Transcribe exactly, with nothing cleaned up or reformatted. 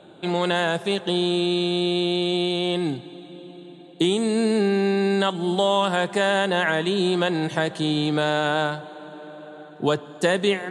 المنافقين إن الله كان عليما حكيما واتبع